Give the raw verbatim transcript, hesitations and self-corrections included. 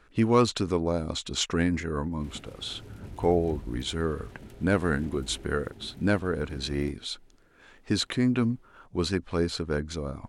He was to the last a stranger amongst us, cold, reserved, never in good spirits, never at his ease. His kingdom was a place of exile,